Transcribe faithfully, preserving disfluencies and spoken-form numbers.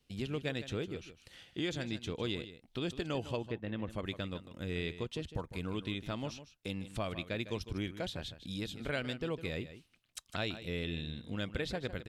Y es lo que han hecho ellos. Ellos han dicho, oye, todo este know-how que tenemos fabricando eh, coches, ¿por qué no lo utilizamos en fabricar y construir casas? Y es realmente lo que hay. Hay el, una empresa que,